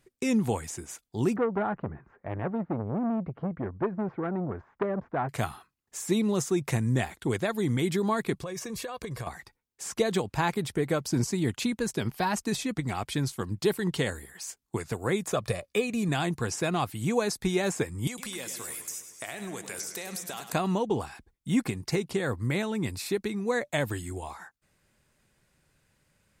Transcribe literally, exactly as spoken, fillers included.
invoices, legal documents, and everything you need to keep your business running with Stamps dot com. Seamlessly connect with every major marketplace and shopping cart. Schedule package pickups and see your cheapest and fastest shipping options from different carriers, with rates up to eighty-nine percent off U S P S and U P S rates. And with the Stamps dot com mobile app, you can take care of mailing and shipping wherever you are.